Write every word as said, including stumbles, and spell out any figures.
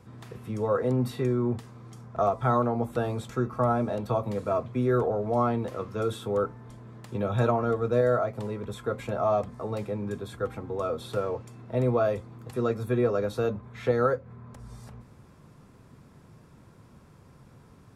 If you are into uh, paranormal things, true crime, and talking about beer or wine of those sort, you know, head on over there. I can leave a description, uh, a link in the description below. So anyway, if you like this video, like I said, share it.